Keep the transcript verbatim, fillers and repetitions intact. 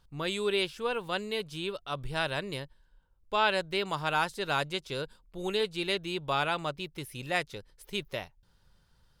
मयूरेश्वर वन्यजीव अभयारण्य भारत दे महाराश्ट्र राज्य च पुणे जिले दी बारामती तसीलै च स्थित ऐ।